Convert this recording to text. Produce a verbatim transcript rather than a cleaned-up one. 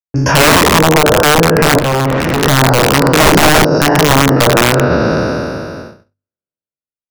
Tausende